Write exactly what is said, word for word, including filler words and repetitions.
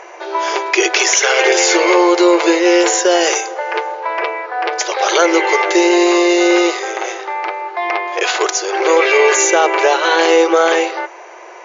Che chissà adesso dove sei, sto parlando con te e forse non lo saprai mai.